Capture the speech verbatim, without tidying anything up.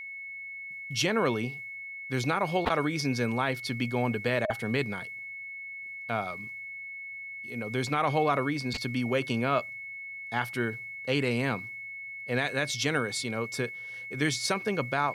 generally, there's not a whole lot of reasons in life to be going to bed after midnight. Um, you know, there's not a whole lot of reasons to be waking up after eight a.m. And that, that's generous, you know, to, there's something about